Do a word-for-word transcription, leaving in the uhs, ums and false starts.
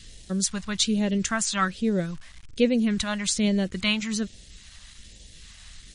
with which he had entrusted our hero, giving him to understand that the dangers of